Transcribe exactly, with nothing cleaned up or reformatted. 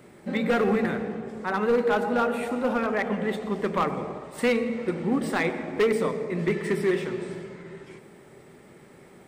Bigger winner, আর আমাদের ওই কাজগুলো আরো সুন্দরভাবে আমরা অ্যাকমপ্লিশ করতে পারবো। Saying the good side pace of in big situations.